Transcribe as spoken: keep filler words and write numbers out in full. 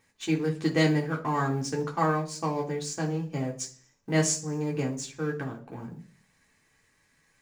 She lifted them in her arms, and Karl saw their sunny heads nestling against her dark one.